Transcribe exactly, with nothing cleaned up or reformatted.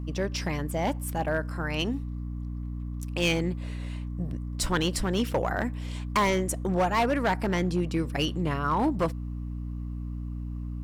major transits that are occurring in twenty twenty-four. And what I would recommend you do right now before